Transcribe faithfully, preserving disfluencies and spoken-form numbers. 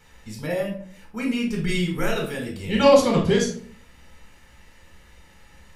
Man, we need to be relevant again. You know what's gonna piss me?